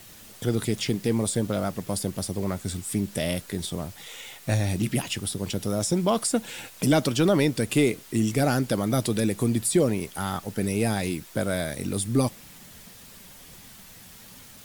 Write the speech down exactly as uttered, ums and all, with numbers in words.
credo che Centemero sempre l'aveva proposta in passato una anche sul fintech, insomma eh, gli piace questo concetto della sandbox. E l'altro aggiornamento è che il garante ha mandato delle condizioni a OpenAI per eh, lo sblocco